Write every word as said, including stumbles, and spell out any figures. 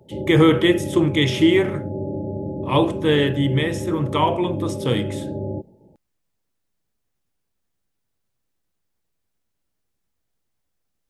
gehört jetzt zum Geschirr auch die, die Messer und Gabel und das Zeugs?